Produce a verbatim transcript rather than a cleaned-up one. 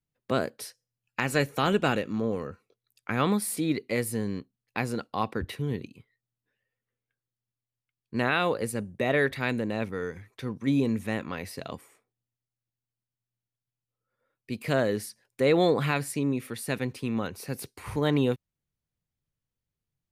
But as I thought about it more, I almost see it as an as an opportunity. Now is a better time than ever to reinvent myself because they won't have seen me for seventeen months. That's plenty of